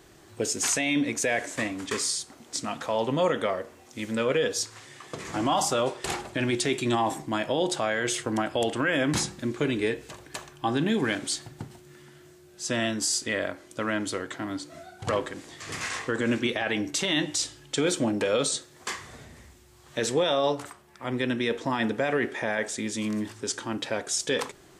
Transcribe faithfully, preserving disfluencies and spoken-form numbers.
was the same exact thing, just it's not called a motor guard, even though it is. I'm also going to be taking off my old tires from my old rims and putting it on the new rims, since yeah the rims are kind of broken. We're going to be adding tint to his windows. As well, I'm going to be applying the battery packs using this contact stick.